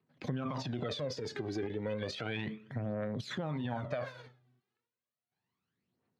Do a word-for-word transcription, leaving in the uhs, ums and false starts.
Première partie de l'équation, c'est est-ce que vous avez les moyens de l'assurer, euh, soit en ayant un taf